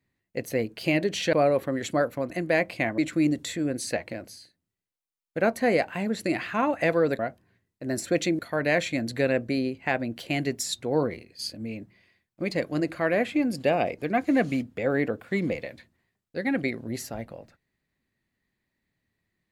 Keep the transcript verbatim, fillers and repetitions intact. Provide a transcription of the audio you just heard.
It's a candid photo from your smartphone and back camera between the two in seconds. But I'll tell you, I was thinking, however, the and then switching Kardashian's going to be having candid stories. I mean, let me tell you, when the Kardashians die, they're not going to be buried or cremated. They're going to be recycled.